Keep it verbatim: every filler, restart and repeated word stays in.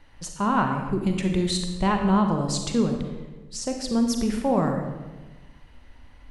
It's I who introduced that novelist to it six months before.